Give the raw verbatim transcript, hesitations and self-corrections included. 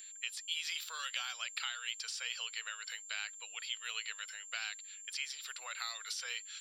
It's easy for a guy like Kyrie to say he'll give everything back, but would he really give everything back? It's easy for Dwight Howard to say,